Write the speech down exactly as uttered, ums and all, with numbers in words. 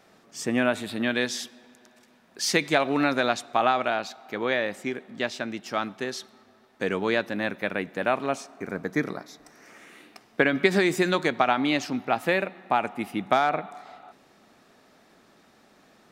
Señoras y señores, sé que algunas de las palabras que voy a decir ya se han dicho antes, pero voy a tener que reiterarlas y repetirlas. Pero empiezo diciendo que para mí es un placer participar